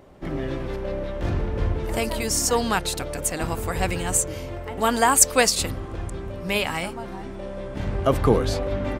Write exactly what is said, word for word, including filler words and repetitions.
Thank you so much, Doctor Zellerhoff, for having us. One last question. May I? Of course.